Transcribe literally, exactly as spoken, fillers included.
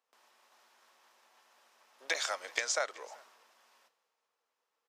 Déjame pensarlo.